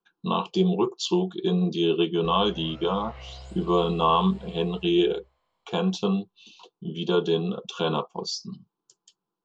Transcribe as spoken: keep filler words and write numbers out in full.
Nach dem Rückzug in die Regionalliga übernahm Henry Kenton wieder den Trainerposten.